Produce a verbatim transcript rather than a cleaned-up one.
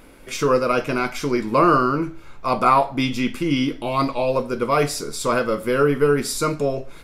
make sure that I can actually learn about B G P on all of the devices. So I have a very, very simple